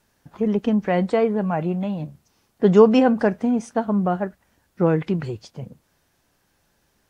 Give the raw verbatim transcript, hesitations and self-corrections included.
है, लेकिन फ्रेंचाइज हमारी नहीं है। तो जो भी हम करते हैं इसका हम बाहर रॉयल्टी भेजते हैं।